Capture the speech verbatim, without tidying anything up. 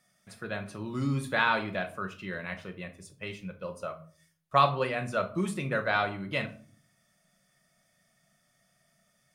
It's for them to lose value that first year, and actually the anticipation that builds up probably ends up boosting their value again.